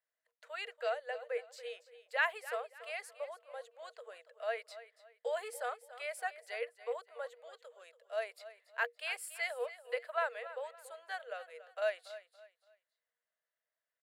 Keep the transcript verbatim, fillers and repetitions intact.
थुड़ि क लगबैत छी जाहिसँ केश बहुत मजबूत होइत अछि। ओहिसँ केशक जड़ि बहुत मजबूत होइत अछि आ केश सेहो देखबामे बहुत सुन्दर लगैत अछि।